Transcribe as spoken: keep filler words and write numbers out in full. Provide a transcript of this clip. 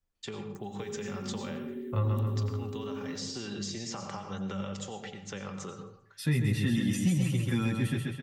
就不会这样做哎，呃，更啊，多的还是欣赏他们的作品这样子。所以你是理性听歌，就是